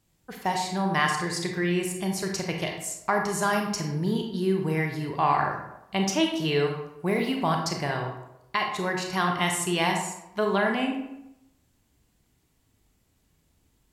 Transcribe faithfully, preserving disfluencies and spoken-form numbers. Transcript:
Professional master's degrees and certificates are designed to meet you where you are and take you where you want to go. At Georgetown S C S, the learning